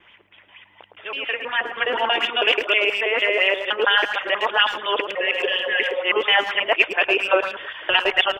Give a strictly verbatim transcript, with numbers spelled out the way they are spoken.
Eu